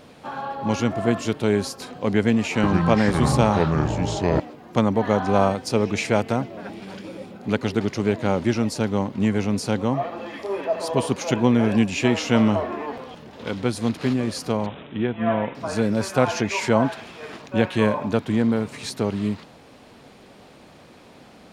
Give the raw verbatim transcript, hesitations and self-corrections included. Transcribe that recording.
Możemy powiedzieć, że to jest objawienie się Pana Jezusa, Pana Boga dla całego świata, dla każdego człowieka wierzącego, niewierzącego. W sposób szczególny w dniu dzisiejszym bez wątpienia jest to jedno z najstarszych świąt, jakie datujemy w historii